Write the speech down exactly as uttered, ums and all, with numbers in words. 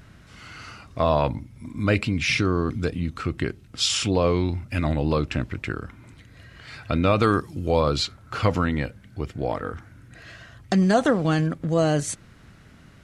Um, making sure that you cook it slow and on a low temperature. Another was covering it with water. Another one was